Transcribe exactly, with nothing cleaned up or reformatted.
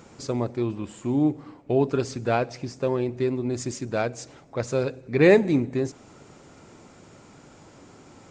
São Mateus do Sul, outras cidades que estão aí tendo necessidades com essa grande intensidade.